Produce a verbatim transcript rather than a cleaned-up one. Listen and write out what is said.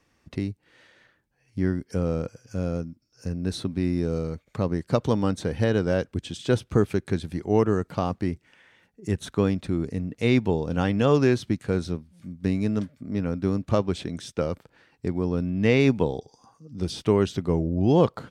You're, uh, uh, and this will be uh, probably a couple of months ahead of that, which is just perfect because if you order a copy, it's going to enable, and I know this because of being in the, you know, doing publishing stuff, it will enable the stores to go, look,